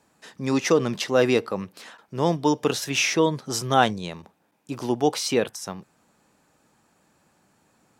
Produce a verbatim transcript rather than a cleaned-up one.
неученым человеком, но он был просвещен знанием и глубок сердцем.